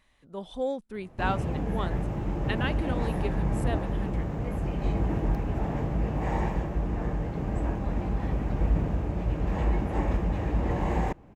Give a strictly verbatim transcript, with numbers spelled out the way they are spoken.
the whole three thousand at once, and I could only give him seven hundred.